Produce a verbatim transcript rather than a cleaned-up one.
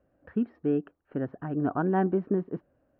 Vertriebsweg für das eigene Online-Business ist